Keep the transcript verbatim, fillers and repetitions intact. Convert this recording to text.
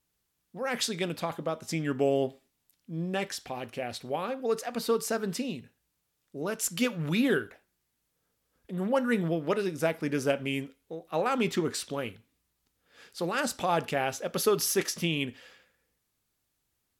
We're actually going to talk about the Senior Bowl next podcast. Why? Well, it's episode seventeen. Let's get weird. And you're wondering, well, what exactly does that mean? Well, allow me to explain. So last podcast, episode sixteen,